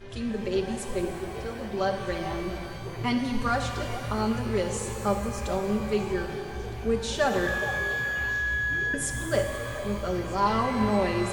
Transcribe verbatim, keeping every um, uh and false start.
The baby's finger till the blood ran, and he brushed it on the wrist of the stone figure, which shuddered. It split with a loud noise